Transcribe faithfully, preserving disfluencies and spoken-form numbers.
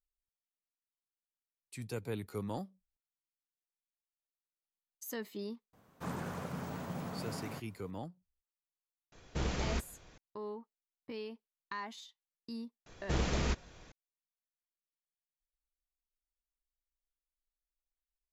Tu t'appelles comment? Sophie. Ça s'écrit comment? S O P H I E